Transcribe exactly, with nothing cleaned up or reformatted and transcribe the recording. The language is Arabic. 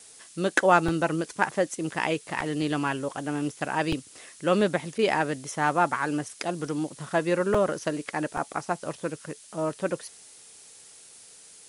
مقوا منبر مطفع فتسيم كأي كعلني لما اللو قدم مستر أبي لو مبحلفي أبد سابا بعل مسكال بدون مقتخبير الله رأس اللي كان بأباسات أرثوذكس